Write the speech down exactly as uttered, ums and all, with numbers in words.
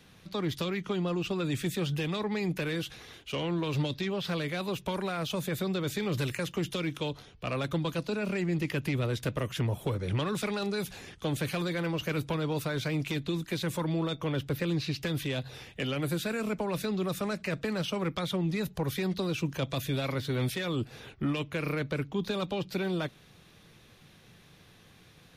histórico y mal uso de edificios de enorme interés son los motivos alegados por la Asociación de Vecinos del Casco Histórico para la convocatoria reivindicativa de este próximo jueves. Manuel Fernández, concejal de Ganemos Jerez, pone voz a esa inquietud que se formula con especial insistencia en la necesaria repoblación de una zona que apenas sobrepasa un diez por ciento de su capacidad residencial, lo que repercute a la postre en la